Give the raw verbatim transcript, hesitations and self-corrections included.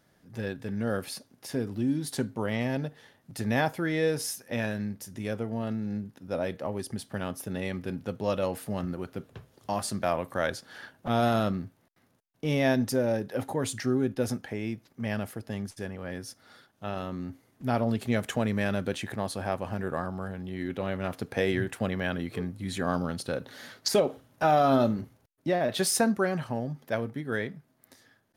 the the nerfs to lose to Bran, Denathrius, and the other one that I always mispronounce the name, the the Blood Elf one with the awesome battle cries. Um, and uh, of course, Druid doesn't pay mana for things anyways. Um, not only can you have twenty mana, but you can also have one hundred armor, and you don't even have to pay your twenty mana. You can use your armor instead. So, um, yeah, just send Bran home. That would be great.